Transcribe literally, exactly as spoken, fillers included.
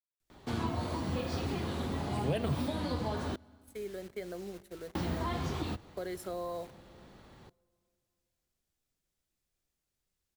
Bueno. Sí, lo entiendo mucho, lo entiendo. Por eso